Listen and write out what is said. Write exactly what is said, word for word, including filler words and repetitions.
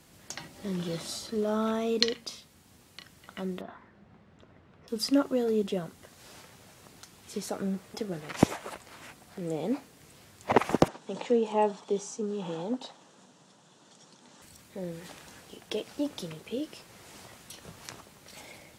and just slide it under. So it's not really a jump. It's just something to relax. And then make sure you have this in your hand. And you get your guinea pig.